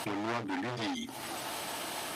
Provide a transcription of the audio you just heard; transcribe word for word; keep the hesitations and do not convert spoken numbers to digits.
aux lois de l'U D I.